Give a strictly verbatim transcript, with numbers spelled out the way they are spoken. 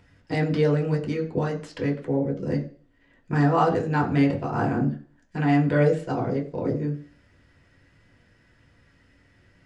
I am dealing with you quite straightforwardly. My heart is not made of iron, and I am very sorry for you.